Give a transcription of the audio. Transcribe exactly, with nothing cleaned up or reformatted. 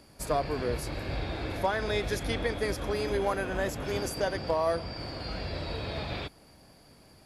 Stop reverse. Finally, just keeping things clean. We wanted a nice clean aesthetic bar.